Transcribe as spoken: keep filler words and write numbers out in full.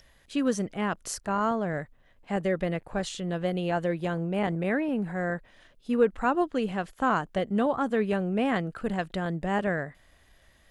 She was an apt scholar. Had there been a question of any other young man marrying her, he would probably have thought that no other young man could have done better.